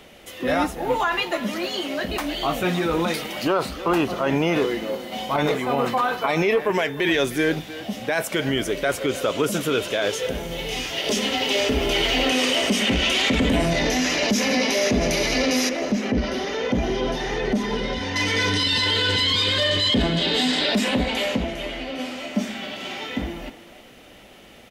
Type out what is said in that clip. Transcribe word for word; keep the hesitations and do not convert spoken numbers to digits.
Yeah. Oh, I'm in the green. Look at me. I'll send you the link. Yes, please. I need it. I need, I need it for my videos, dude. That's good music. That's good stuff. Listen to this, guys.